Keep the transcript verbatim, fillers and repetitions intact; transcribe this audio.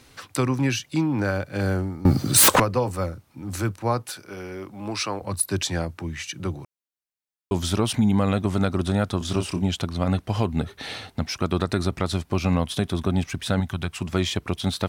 to również inne y, składowe wypłat y, muszą od stycznia pójść do góry. Wzrost minimalnego wynagrodzenia to wzrost również tak zwanych pochodnych. Na przykład dodatek za pracę w porze nocnej to zgodnie z przepisami kodeksu dwadzieścia procent stawki